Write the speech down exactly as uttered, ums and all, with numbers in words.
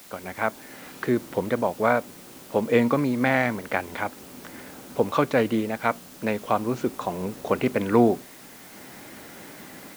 ก่อนนะครับคือผมจะบอกว่าผมเองก็มีแม่เหมือนกันครับผมเข้าใจดีนะครับในความรู้สึกของคนที่เป็นลูก